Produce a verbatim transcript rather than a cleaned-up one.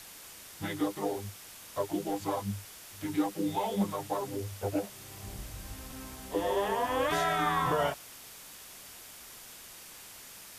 Megatron, aku bosan, jadi aku mau menamparmu. Apa? Oh.